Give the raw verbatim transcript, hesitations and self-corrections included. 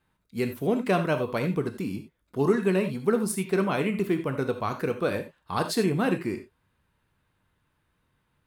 என் phone கேமராவ பயன்படுத்தி பொருள்கள இவ்வளவு சீக்கிரம் ஐடென்டிஃபை பண்றத பாக்கறப்ப ஆச்சரியமா இருக்கு.